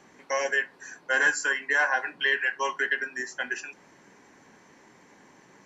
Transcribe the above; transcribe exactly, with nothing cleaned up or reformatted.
because it, whereas uh, India haven't played red ball cricket in these conditions.